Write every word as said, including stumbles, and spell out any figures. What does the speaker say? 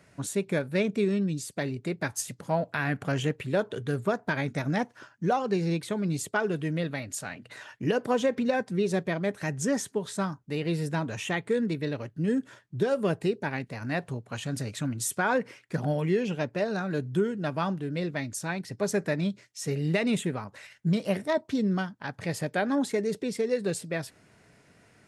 On sait que vingt et une municipalités participeront à un projet pilote de vote par Internet lors des élections municipales de deux mille vingt-cinq. Le projet pilote vise à permettre à dix pour cent des résidents de chacune des villes retenues de voter par Internet aux prochaines élections municipales qui auront lieu, je rappelle, hein, le deux novembre deux mille vingt-cinq. C'est pas cette année, c'est l'année suivante. Mais rapidement, après cette annonce, il y a des spécialistes de cybersécurité